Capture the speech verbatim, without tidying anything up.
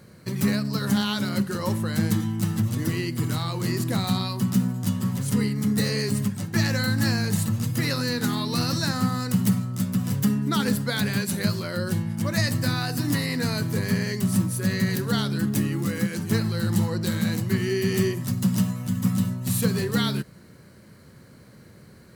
Hitler had a girlfriend who he could always call. Sweetened his bitterness, feeling all alone. Not as bad as Hitler, but it doesn't mean a thing, since they'd rather be with Hitler more than me. So they'd rather